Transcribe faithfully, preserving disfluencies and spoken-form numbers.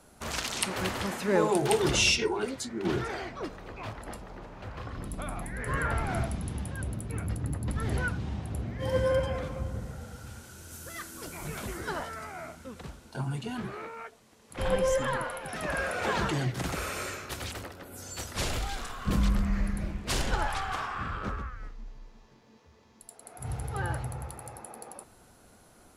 Pull through. Oh, holy shit, what did you do with that? Down again. Nice man. Up again.